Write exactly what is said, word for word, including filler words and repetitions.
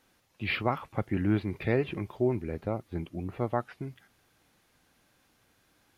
Die schwach papillösen Kelch- und Kronblätter sind unverwachsen.